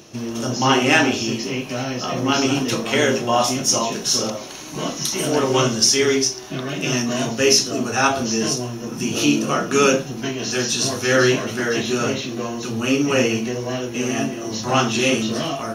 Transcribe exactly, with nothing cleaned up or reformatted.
Miami Heat. Uh, Miami Heat took care of the Boston Celtics uh, four to one in the series, and you know, basically what happened is the Heat are good. They're just very, very good. Dwayne Wade and LeBron James are